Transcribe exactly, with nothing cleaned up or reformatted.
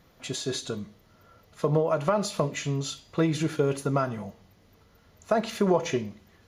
system. For more advanced functions, please refer to the manual. Thank you for watching.